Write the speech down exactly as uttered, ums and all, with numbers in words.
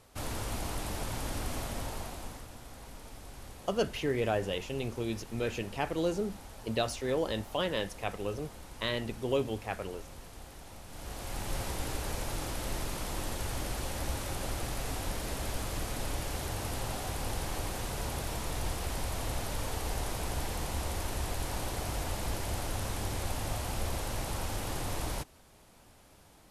Other periodization includes merchant capitalism, industrial and finance capitalism, and global capitalism.